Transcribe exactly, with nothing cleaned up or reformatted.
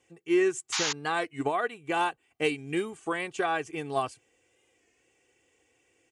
is tonight. You've already got a new franchise in Las Vegas.